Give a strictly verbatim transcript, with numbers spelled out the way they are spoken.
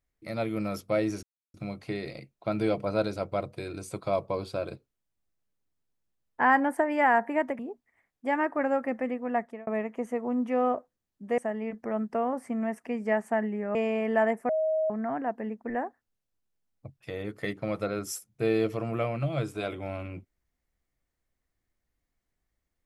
En algunos países como que cuando iba a pasar esa parte les tocaba pausar. Ah, no sabía, fíjate que ya me acuerdo qué película quiero ver, que según yo debe salir pronto, si no es que ya salió, eh, la de Fórmula uno, la película. Ok, ok, como tal es de Fórmula uno, es de algún...